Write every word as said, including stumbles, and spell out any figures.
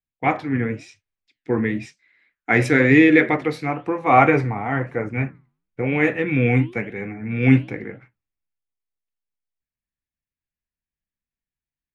quatro milhões por mês. Aí você vai ver, ele é patrocinado por várias marcas, né? Então é, é muita grana, é muita grana.